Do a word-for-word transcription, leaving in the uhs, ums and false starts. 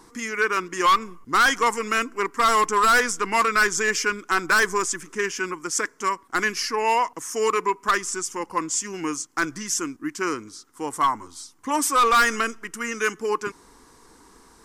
period and beyond, my government will prioritize the modernization and diversification of the sector and ensure affordable prices for consumers and decent returns for farmers. Closer alignment between the important